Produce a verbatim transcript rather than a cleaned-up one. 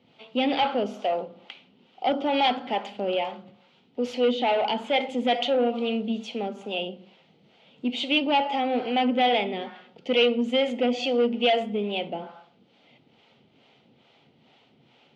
Jan Apostoł. Oto matka Twoja. Usłyszał, a serce zaczęło w nim bić mocniej. I przybiegła tam Magdalena, której łzy zgasiły gwiazdy nieba.